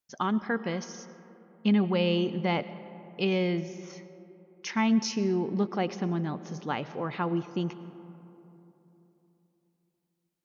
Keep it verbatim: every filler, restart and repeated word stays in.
on purpose in a way that is trying to look like someone else's life or how we think